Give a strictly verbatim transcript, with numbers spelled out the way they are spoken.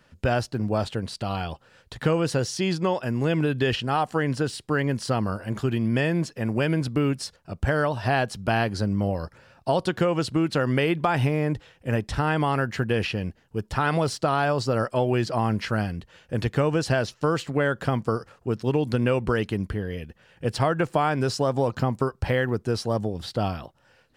best in Western style. Tecovas has seasonal and limited edition offerings this spring and summer, including men's and women's boots, apparel, hats, bags, and more. All Tecovas boots are made by hand in a time-honored tradition with timeless styles that are always on trend. And Tecovas has first-wear comfort with little to no break-in period. It's hard to find this level of comfort paired with this level of style.